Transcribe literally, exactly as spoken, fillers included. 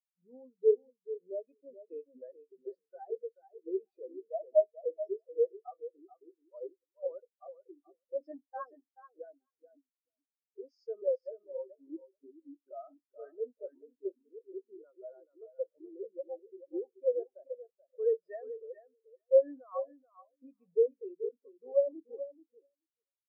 use this negative statement to describe a situation that has existed up to this point or up to the present time. इस समय तक मौजूद देवी का वर्णन करने के लिए एक नकारात्मक कथन में यह उपयोग किया जाता है. For example, till now he didn't able to do anything.